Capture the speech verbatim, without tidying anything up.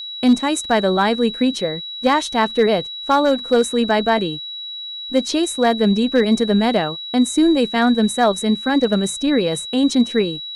enticed by the lively creature, dashed after it, followed closely by Buddy. The chase led them deeper into the meadow, and soon they found themselves in front of a mysterious, ancient tree.